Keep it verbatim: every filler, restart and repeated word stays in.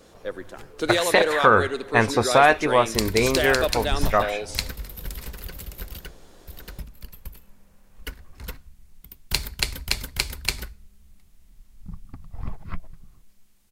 Every time. To the Accept elevator her, operator, the person and society who was in danger of destruction.